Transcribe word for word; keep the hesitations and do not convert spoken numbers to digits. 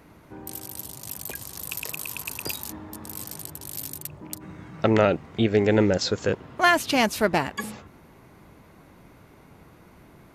I'm not even gonna mess with it. Last chance for bets.